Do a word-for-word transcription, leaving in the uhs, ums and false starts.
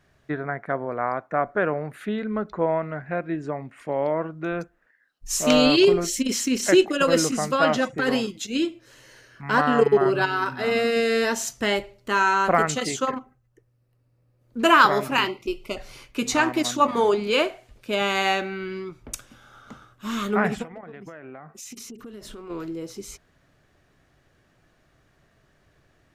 dire una cavolata, però un film con Harrison Ford, eh, Sì, quello, sì, sì, sì, ecco quello che quello si svolge a fantastico, Parigi. mamma Allora, mia, eh, aspetta, che c'è Frantic, sua... Bravo, Frantic, Frantic, che c'è anche mamma sua mia. moglie, che è... mm, Ah, non Ah, mi è sua ricordo moglie come si... quella? Sì, sì, quella è sua moglie, sì, sì.